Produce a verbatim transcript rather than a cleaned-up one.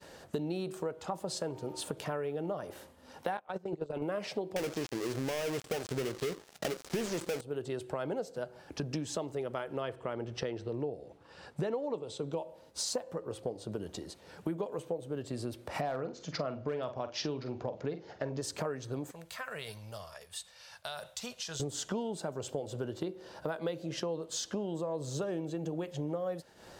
the need for a tougher sentence for carrying a knife. That, I think, as a national politician, is my responsibility, and it's his responsibility as Prime Minister to do something about knife crime and to change the law. Then all of us have got separate responsibilities. We've got responsibilities as parents to try and bring up our children properly and discourage them from carrying knives. Uh, teachers and schools have responsibility about making sure that schools are zones into which knives